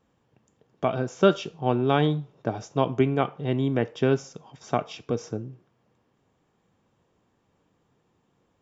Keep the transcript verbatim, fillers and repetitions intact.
but a search online does not bring up any matches of such person